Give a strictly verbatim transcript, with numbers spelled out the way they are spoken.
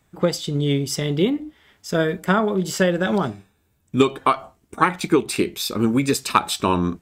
question you send in. So, Carl, what would you say to that one? Look, uh, practical tips. I mean, we just touched on